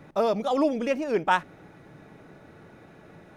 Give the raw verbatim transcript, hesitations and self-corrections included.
เออมึงก็เอาลูกมึงไปเรียกที่อื่นไป